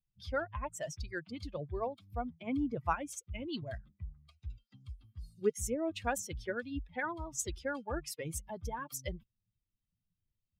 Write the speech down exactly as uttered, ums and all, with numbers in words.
secure access to your digital world from any device, anywhere. With Zero Trust Security, Parallel Secure Workspace adapts and